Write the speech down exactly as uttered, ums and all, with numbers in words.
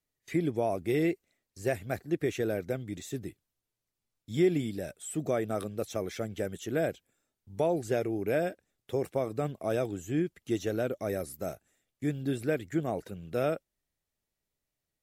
fil-vaqe zəhmətli peşələrdən birisidir. Yel ilə su qaynağında çalışan gəmiçilər bal zərurə torpaqdan ayaq üzüb gecələr ayazda, gündüzlər gün altında